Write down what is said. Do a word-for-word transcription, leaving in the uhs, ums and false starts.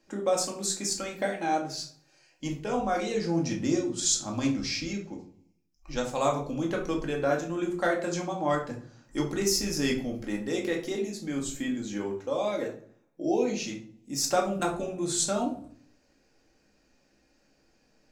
turbação dos que estão encarnados. Então, Maria João de Deus, a mãe do Chico, já falava com muita propriedade no livro Cartas de uma Morta. Eu precisei compreender que aqueles meus filhos de outrora, hoje, estavam na condução